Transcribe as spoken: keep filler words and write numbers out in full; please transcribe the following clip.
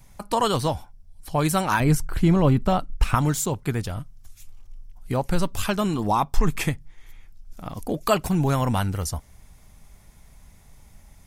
떨어져서 더 이상 아이스크림을 어디다 담을 수 없게 되자 옆에서 팔던 와플을 이렇게 꽃갈콘 모양으로 만들어서